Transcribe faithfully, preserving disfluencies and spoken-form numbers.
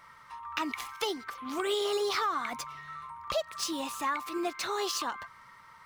and think really hard. Picture yourself in the toy shop.